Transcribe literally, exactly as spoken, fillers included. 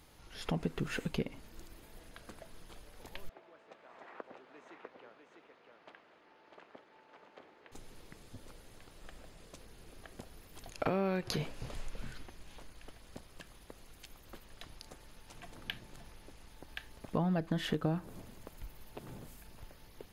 Je trompé de touche, ok. Ok. Bon, maintenant je fais quoi?